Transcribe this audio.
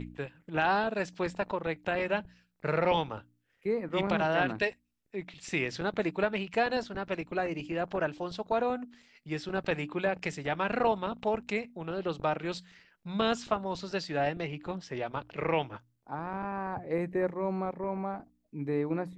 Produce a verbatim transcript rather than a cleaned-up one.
La respuesta correcta era Roma. ¿Qué? Y Roma es para mexicana. darte, eh, sí, es una película mexicana, es una película dirigida por Alfonso Cuarón y es una película que se llama Roma porque uno de los barrios más famosos de Ciudad de México se llama Roma. Ah, es de Roma, Roma, de una